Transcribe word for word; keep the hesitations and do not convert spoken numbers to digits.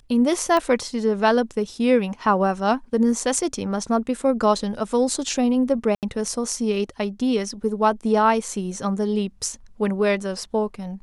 In this effort to develop the hearing, however, the necessity must not be forgotten of also training the brain to associate ideas with what the eye sees on the lips when words are spoken.